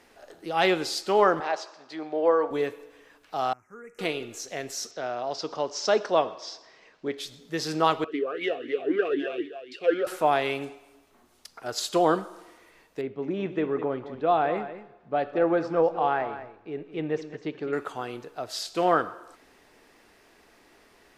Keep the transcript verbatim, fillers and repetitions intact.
The eye of the storm has to do more with uh, hurricanes and uh, also called cyclones, which this is not with the terrifying uh, storm. They believed they were going to die, but there was no eye in, in this particular kind of storm.